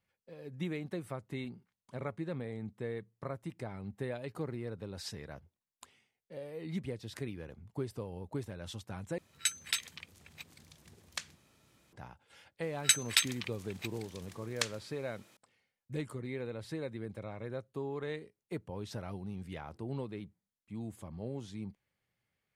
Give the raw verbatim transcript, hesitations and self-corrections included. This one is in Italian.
Eh, diventa infatti rapidamente praticante al Corriere della Sera. Eh, gli piace scrivere, questo, questa è la sostanza. È anche uno spirito avventuroso. Nel Corriere della Sera, del Corriere della Sera diventerà redattore e poi sarà un inviato, uno dei più famosi